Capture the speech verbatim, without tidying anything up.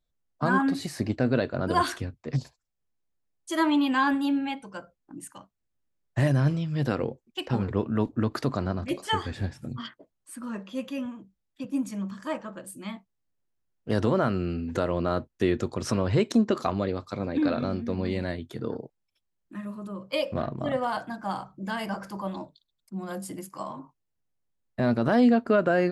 半なん、年過ぎたぐらいかな、でも付うわ、き合って。ちなみに何人目とかなんですか？え、何人目だろう。多分結構、ろろろくとかななとか、めっちゃ、そういう会社じゃないですかね。あ、すごい、経験、経験値の高い方ですね。いや、どうなんだろうなっていうところ、その平均とかあんまりわからないからうんうんうん何とも言えうん。ないけど、なるほど。え、まあまそれはなんか大学とかの友達ですか？あ。なんか大学は大